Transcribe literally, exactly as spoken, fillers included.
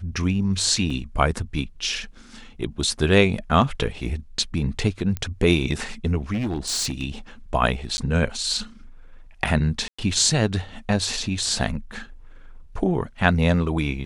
dream sea by the beach. It was the day after he had been taken to bathe in a real sea by his nurse. And he said as he sank, "Poor Annie and Louise,